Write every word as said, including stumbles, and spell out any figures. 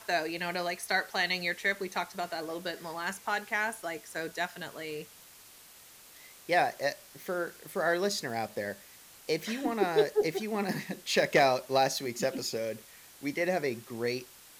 though, you know, to like start planning your trip. We talked about that a little bit in the last podcast. Like, so definitely. Yeah. For, for our listener out there, if you want to, if you want to check out last week's episode, we did have a great